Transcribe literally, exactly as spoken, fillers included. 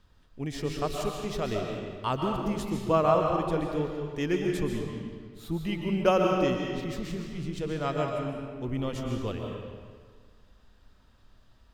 উনিশশো সাতষট্টি সালে আদুর্তি সুব্বা রাও পরিচালিত তেলুগু ছবি সুডিগুন্ডালুতে শিশু শিল্পী হিসেবে নাগার্জুন অভিনয় শুরু করেন।